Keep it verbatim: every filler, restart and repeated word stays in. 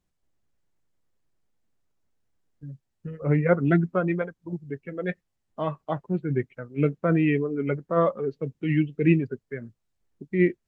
हम्म, यार लगता नहीं, मैंने प्रूफ देखे, मैंने आ- आंखों से देखा है। लगता नहीं है, मतलब लगता सब तो यूज कर ही नहीं सकते हम, क्योंकि